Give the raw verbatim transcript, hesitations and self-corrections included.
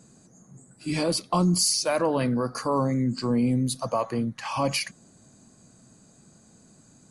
He has unsettling recurring dreams about being touched